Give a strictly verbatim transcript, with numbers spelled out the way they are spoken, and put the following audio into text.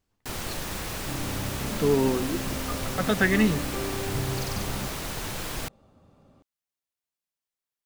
तो पता था कि नहीं?